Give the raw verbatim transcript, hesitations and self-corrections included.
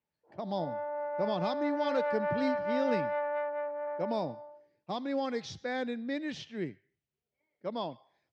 Come on. Come on. How many want a complete healing? Come on. How many want to expand in ministry? Come on.